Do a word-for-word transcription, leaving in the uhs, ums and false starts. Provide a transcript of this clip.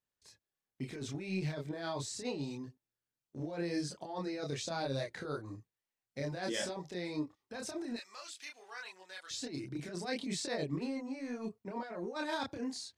because we have now seen what is on the other side of that curtain. And that's yeah. something that's something that most people running will never see, because like you said, me and you, no matter what happens,